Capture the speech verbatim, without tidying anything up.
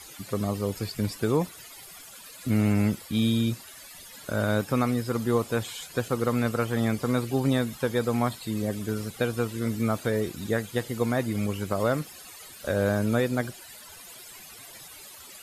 to nazwał, coś w tym stylu. I to na mnie zrobiło też, też ogromne wrażenie, natomiast głównie te wiadomości, jakby też ze względu na to, jak, jakiego medium używałem, no jednak